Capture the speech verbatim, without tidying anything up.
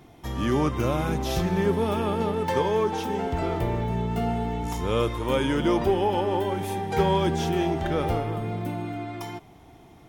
И удачлива, доченька, за твою любовь, доченька.